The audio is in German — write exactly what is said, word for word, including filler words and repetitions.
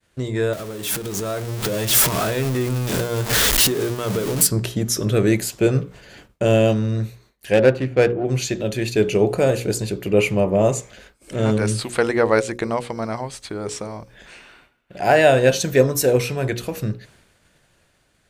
Einige, aber ich würde sagen, da ich vor allen Dingen äh, hier immer bei uns im Kiez unterwegs bin, ähm, relativ weit oben steht natürlich der Joker. Ich weiß nicht, ob du da schon mal warst. Ja, der ist Ähm, zufälligerweise genau vor meiner Haustür. So. ah ja, ja, stimmt, wir haben uns ja auch schon mal getroffen.